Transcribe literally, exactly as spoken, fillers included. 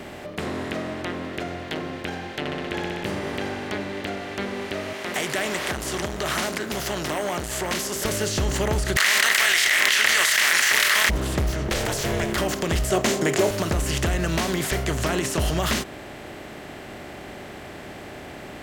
Ey, deine ganze Runde handelt nur von Bauernfronts. Ist das jetzt schon vorausgekommen, weil ich actually aus Frankfurt komme? Was für mir kauft man nichts ab? Mir glaubt man, dass ich deine Mami ficke, weil ich's auch mach.